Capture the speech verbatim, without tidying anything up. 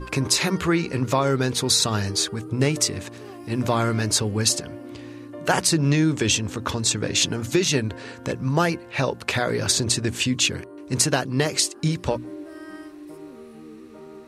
Contemporary environmental science with native environmental wisdom. That's a new vision for conservation, a vision that might help carry us into the future, into that next epoch.